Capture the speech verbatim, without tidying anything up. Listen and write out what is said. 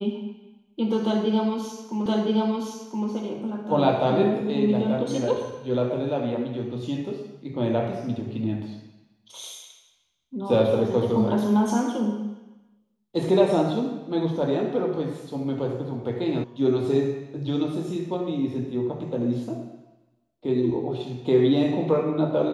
Y en total, digamos digamos, ¿cómo sería con la Con la tablet? tablet, ¿Como un eh, la millón tablet, mira, doscientos? yo la tablet la vi a millón doscientos y con el lápiz millón quinientos. O No, sea, pues sale parce, te costosa. compras una Samsung. Es que las Samsung me gustarían, pero pues son, me parece que son pequeñas. Yo no sé, yo no sé si es por mi sentido capitalista, que digo, "Uy, qué bien comprarme una tablet